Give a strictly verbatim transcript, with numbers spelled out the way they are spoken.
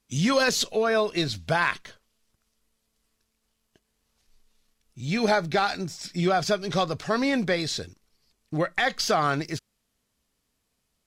U S oil is back. You have gotten, you have something called the Permian Basin, where Exxon is